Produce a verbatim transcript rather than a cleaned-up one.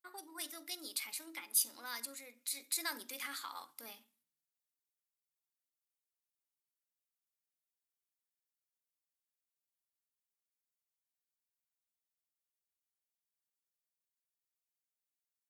他会不会就跟你产生感情了？就是知知道你对他好，对。